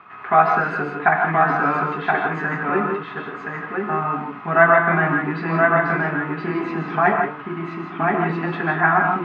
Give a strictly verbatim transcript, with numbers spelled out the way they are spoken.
process of packing process to ship it safely. To ship it safely. Um, what I recommend using, what I recommend using P V C pipe. P V C pipe. Use inch and a half.